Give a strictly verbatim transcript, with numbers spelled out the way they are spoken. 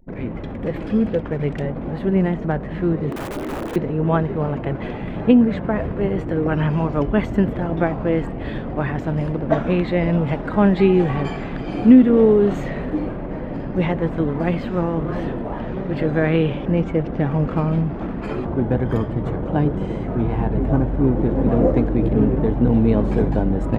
The food looked really good. What's really nice about the food is the food that you want. If you want like an English breakfast, or you want to have more of a Western style breakfast, or have something a little bit more Asian. We had congee, we had noodles, we had those little rice rolls, which are very native to Hong Kong. We better go catch our flight. We had a ton of food because we don't think we can, there's no meal served on this